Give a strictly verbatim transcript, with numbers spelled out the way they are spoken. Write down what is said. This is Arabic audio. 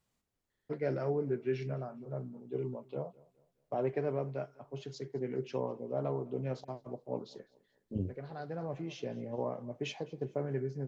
ارجع الاول للريجنال عندنا المدير المنطقه، بعد كده ببدا اخش في سكه الاتش ار، ده لو الدنيا صعبه خالص يعني. لكن احنا عندنا ما فيش يعني، هو ما فيش حته الفاميلي بيزنس